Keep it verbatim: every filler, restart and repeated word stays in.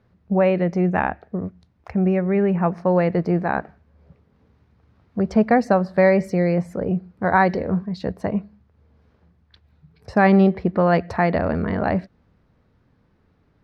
way to do that, can be a really helpful way to do that. We take ourselves very seriously, or I do, I should say. So I need people like Taito in my life.